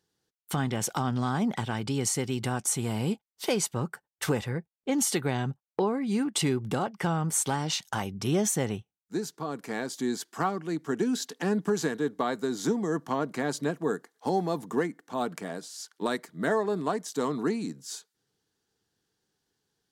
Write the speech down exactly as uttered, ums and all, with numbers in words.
Find us online at idea city dot c a, Facebook, Twitter, Instagram, or youtube.com slash ideacity. This podcast is proudly produced and presented by the Zoomer Podcast Network, home of great podcasts like Marilyn Lightstone Reads.